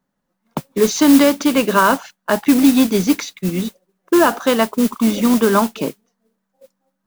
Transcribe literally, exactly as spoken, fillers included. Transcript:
Le Sunday Telegraph a publié des excuses peu après la conclusion de l'enquête.